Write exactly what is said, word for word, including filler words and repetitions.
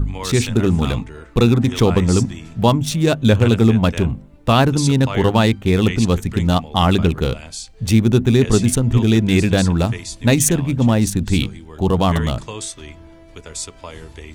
സവിശേഷതകൾ മൂലം പ്രകൃതിക്ഷോഭങ്ങളും വംശീയ ലഹളകളും മറ്റും താരതമ്യേന കുറവായ കേരളത്തിൽ വസിക്കുന്ന ആളുകൾക്ക് ജീവിതത്തിലെ പ്രതിസന്ധികളെ നേരിടാനുള്ള നൈസർഗികമായ സിദ്ധി കുറവാണെന്ന്